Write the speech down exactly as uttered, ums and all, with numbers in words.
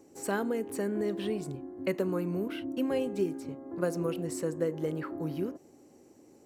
Самое ценное в жизни – это мой муж и мои дети, возможность создать для них уют